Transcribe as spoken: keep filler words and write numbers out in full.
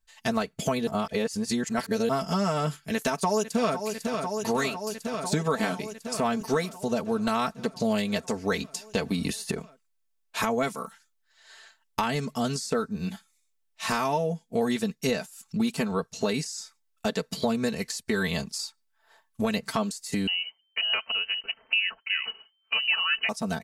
and like point uh, yes, and his ears not together. Uh uh. And if that's all it took, all it took all it great, all it took, super happy. So I'm grateful that we're not deploying at the rate that we used to. However, I am uncertain how or even if we can replace a deployment experience when it comes to thoughts on that.